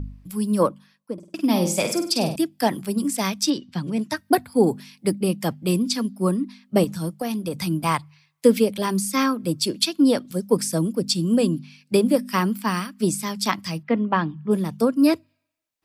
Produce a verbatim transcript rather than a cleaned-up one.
Vui nhộn, quyển sách này sẽ giúp trẻ tiếp cận với những giá trị và nguyên tắc bất hủ được đề cập đến trong cuốn bảy thói quen để thành đạt, từ việc làm sao để chịu trách nhiệm với cuộc sống của chính mình đến việc khám phá vì sao trạng thái cân bằng luôn là tốt nhất.